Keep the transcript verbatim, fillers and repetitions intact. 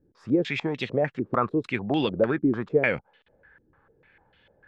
Съешь еще этих мягких французских булок, да выпей же чаю.